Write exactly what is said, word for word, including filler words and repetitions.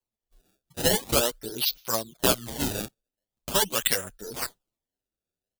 All characters from M V A, Cobra characters.